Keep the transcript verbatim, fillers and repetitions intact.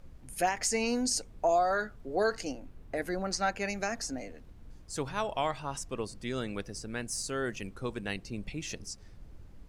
Vaccines are working. Everyone's not getting vaccinated. So how are hospitals dealing with this immense surge in COVID nineteen patients?